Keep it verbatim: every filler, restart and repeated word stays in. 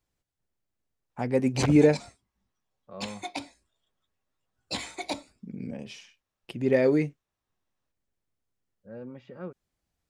حاجة دي كبيرة. اه. ماشي. كبيرة قوي. آه، مش قوي.